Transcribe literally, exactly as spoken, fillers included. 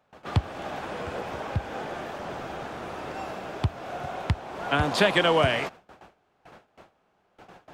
And taken away.